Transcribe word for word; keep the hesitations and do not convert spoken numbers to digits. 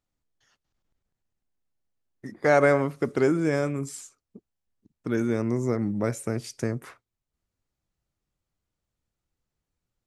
Caramba, ficou treze anos. Treze anos é bastante tempo.